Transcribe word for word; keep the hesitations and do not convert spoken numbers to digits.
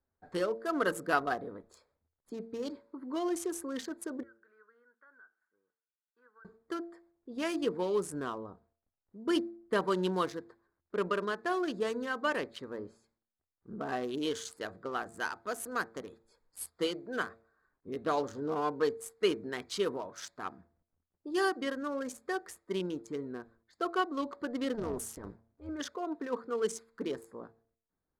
Целком разговаривать. Теперь в голосе слышатся брюзгливые интонации. И вот тут я его узнала. «Быть того не может», — пробормотала я, не оборачиваясь. «Боишься в глаза посмотреть? Стыдно? И должно быть стыдно, чего уж там». Я обернулась так стремительно, что каблук подвернулся, и мешком плюхнулась в кресло.